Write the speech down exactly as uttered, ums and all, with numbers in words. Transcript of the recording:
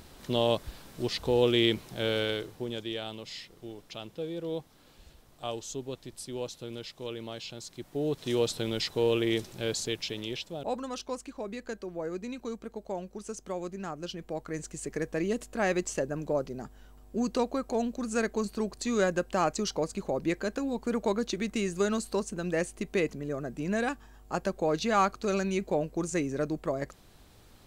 u školi Hunjadi Janoš u Čantaviru, a u Subotici u osnovnoj školi Majšanski put i u osnovnoj školi Sečenjištva. Obnova školskih objekata u Vojvodini, koju preko konkursa sprovodi nadležni pokrajinski sekretarijat, traje već sedam godina. U toku je konkurs za rekonstrukciju i adaptaciju školskih objekata, u okviru koga će biti izdvojeno sto sedamdeset pet miliona dinara, a također aktuelan je konkurs za izradu projekta.